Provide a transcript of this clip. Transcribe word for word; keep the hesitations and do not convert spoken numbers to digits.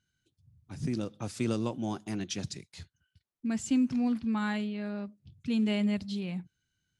I feel a, I feel a lot more energetic. Mă simt mult mai uh, plin de energie.